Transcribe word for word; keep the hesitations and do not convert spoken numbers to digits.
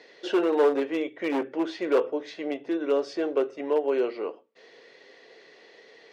Le stationnement des véhicules est possible à proximité de l'ancien bâtiment voyageurs.